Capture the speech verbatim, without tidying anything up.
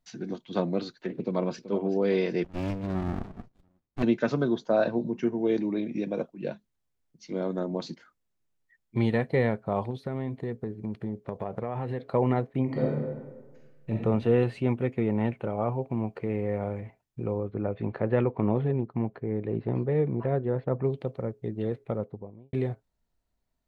los, tus almuerzos, que tienes que tomar vasito de jugo de, de- En mi caso me gusta ju- mucho el jugo de lulo y de maracuyá, encima de un almuercito. Mira que acá justamente, pues mi, mi papá trabaja cerca de una finca, entonces siempre que viene del trabajo, como que eh, los de la finca ya lo conocen y como que le dicen, ve, mira, lleva esta fruta para que lleves para tu familia.